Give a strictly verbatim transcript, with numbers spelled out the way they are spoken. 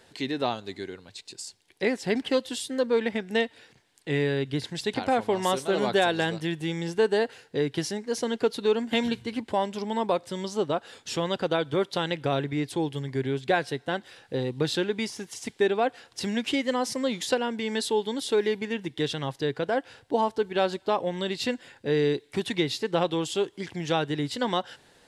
Türkiye'de daha önde görüyorum açıkçası. Evet, hem kağıt üstünde böyle hem de Ee, geçmişteki performanslarını değerlendirdiğimizde de e, kesinlikle sana katılıyorum. Hem ligdeki puan durumuna baktığımızda da şu ana kadar dört tane galibiyeti olduğunu görüyoruz. Gerçekten e, başarılı bir istatistikleri var. Team Liquide'in aslında yükselen bir ivmesi olduğunu söyleyebilirdik geçen haftaya kadar. Bu hafta birazcık daha onlar için e, kötü geçti. Daha doğrusu ilk mücadele için ama